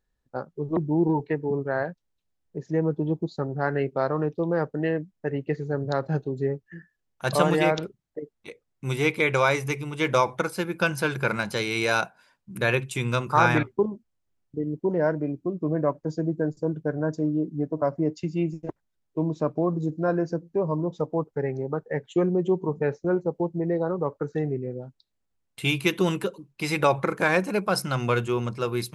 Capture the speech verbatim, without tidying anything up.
हाँ, तो तू दूर होके बोल रहा है, इसलिए मैं तुझे कुछ समझा नहीं पा रहा हूँ, नहीं तो मैं अपने तरीके से समझाता तुझे। अच्छा, और मुझे एक यार एक- मुझे एक एडवाइस दे कि मुझे डॉक्टर से भी कंसल्ट करना चाहिए या डायरेक्ट च्युइंगम हाँ खाएं। बिल्कुल, बिल्कुल यार बिल्कुल, तुम्हें डॉक्टर से भी कंसल्ट करना चाहिए, ये तो काफी अच्छी चीज है। तुम सपोर्ट जितना ले सकते हो हम लोग सपोर्ट करेंगे, बट एक्चुअल में जो प्रोफेशनल सपोर्ट मिलेगा ना डॉक्टर से ही मिलेगा। ठीक है, तो उनका किसी डॉक्टर का है तेरे पास नंबर जो मतलब इस